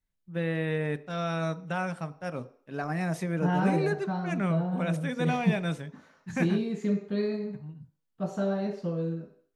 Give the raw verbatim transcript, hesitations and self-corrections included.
de, estaba, daban Hamtaro en la mañana, sí, pero Ah, terrible ya, temprano, como a las Hamtaro, seis de sí. la mañana, sí. Sí, siempre pasaba eso. eh,